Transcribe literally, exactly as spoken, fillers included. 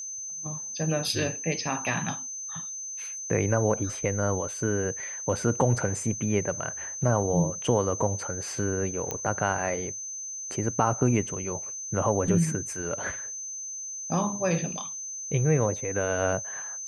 哦，真的嗯。是被擦干了。对，那我以前呢，我是我是工程系毕业的嘛，那我嗯做了工程师有大概其实八个月左右，然后我就辞嗯，职了。然后为什么？因为我觉得